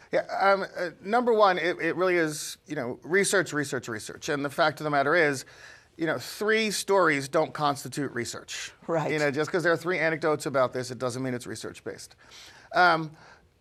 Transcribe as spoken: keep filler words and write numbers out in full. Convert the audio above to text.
Yeah, um, uh, number one, it, it really is, you know, research, research, research. And the fact of the matter is, you know, three stories don't constitute research. Right. You know, just because there are three anecdotes about this, it doesn't mean it's research-based. Um,